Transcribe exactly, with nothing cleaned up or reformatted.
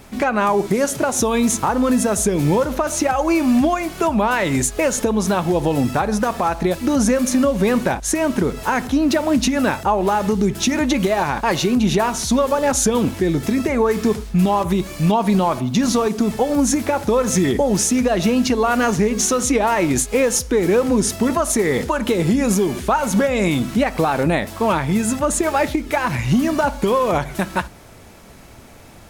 canal, extrações, harmonização orofacial e muito mais. Estamos na Rua Voluntários da Pátria, duzentos e noventa, Centro, aqui em Diamantina, ao lado do Tiro de Guerra. Agende já a sua avaliação pelo trinta e oito, nove nove nove, dezoito, onze, quatorze ou siga a gente lá nas redes sociais. Esperamos por você, porque riso faz bem. E é claro, né? Com a Riso você vai ficar rindo à toa.